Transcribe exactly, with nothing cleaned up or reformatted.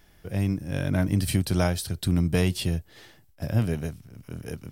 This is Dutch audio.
een, uh, naar een interview te luisteren toen een beetje... Uh, we, we, we,